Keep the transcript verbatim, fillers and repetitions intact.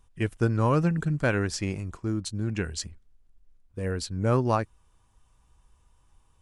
If the Northern Confederacy includes New Jersey, there is no like